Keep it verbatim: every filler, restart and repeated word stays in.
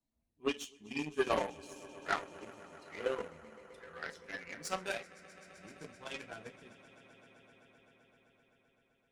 which means that I'll just around potato and terrorize Penny. And someday, you complain about it.